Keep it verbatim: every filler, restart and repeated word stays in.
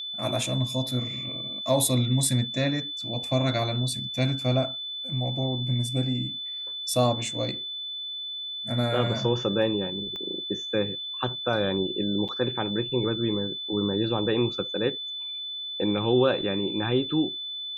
علشان خاطر اوصل للموسم الثالث واتفرج على الموسم الثالث، فلا الموضوع بالنسبة لي صعب شوية. لا بس انا هو صدقني يعني يستاهل. حتى يعني المختلف عن بريكنج باد ويميزه عن باقي المسلسلات ان هو يعني نهايته